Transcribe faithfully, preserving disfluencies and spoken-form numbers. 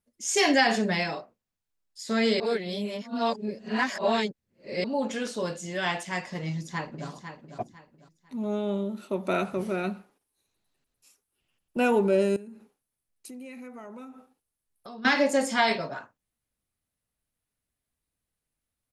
现在是没有，所以我那我目之所及来猜，肯定是猜不到，猜不到，猜不到，猜不到。嗯，好吧，好吧，那我们今天还玩吗？我们还可以再猜一个吧。